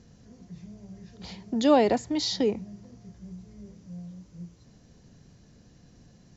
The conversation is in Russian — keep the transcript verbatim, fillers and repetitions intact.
джой рассмеши